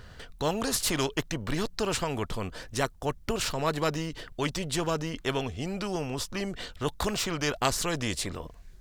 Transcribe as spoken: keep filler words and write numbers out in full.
কংগ্রেস ছিল একটি বৃহত্তর সংগঠন যা কট্টর সমাজবাদী, ঐতিহ্যবাদী এবং হিন্দু ও মুসলিম রক্ষণশীলদের আশ্রয় দিয়েছিল।